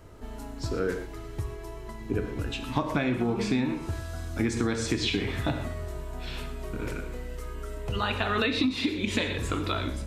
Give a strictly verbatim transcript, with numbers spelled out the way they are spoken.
So, bit of a legend. Hot babe walks in, I guess the rest is history. uh, like our relationship, you say that sometimes.